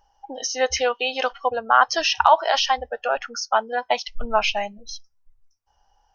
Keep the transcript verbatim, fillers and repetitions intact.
ist diese Theorie jedoch problematisch, auch erscheint der Bedeutungswandel recht unwahrscheinlich.